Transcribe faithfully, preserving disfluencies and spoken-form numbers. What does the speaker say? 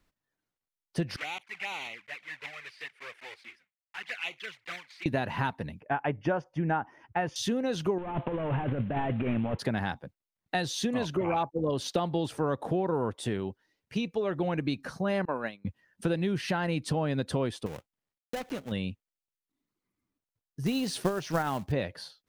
to draft a guy that you're going to sit for a full season. I just, I just don't see that happening. I just do not. As soon as Garoppolo has a bad game, what's going to happen? As soon as oh, Garoppolo God. stumbles for a quarter or two, people are going to be clamoring for the new shiny toy in the toy store. Secondly, these first-round picks,